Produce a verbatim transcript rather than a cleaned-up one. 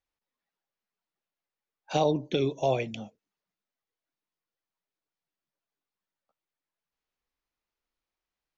How do I know?